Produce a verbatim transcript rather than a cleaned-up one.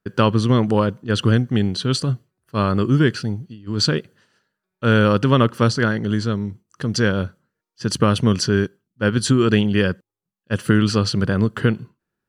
Der var på et tidspunkt, hvor jeg skulle hente min søster fra noget udveksling i U S A. Øh, og det var nok første gang, jeg ligesom kom til at sætte spørgsmål til, hvad betyder det egentlig at, at føle sig som et andet køn?